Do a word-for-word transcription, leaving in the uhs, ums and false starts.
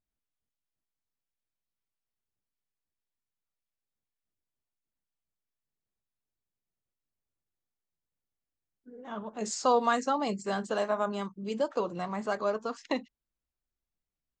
Não, eu sou mais ou menos. Antes eu levava a minha vida toda, né? Mas agora eu tô.